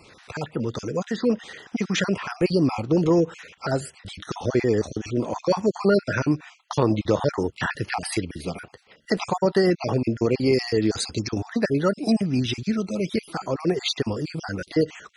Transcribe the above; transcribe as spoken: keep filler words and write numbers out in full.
تحت مطالباتشون میکوشند همه مردم رو از دیدگاه‌های خودشون آگاه بکنند و هم کاندیداها رو تحت تاثیر بذارند. انتخابات دهمین دوره ریاست جمهوری در ایران این ویژگی رو داره که فعالان اجتماعی و البته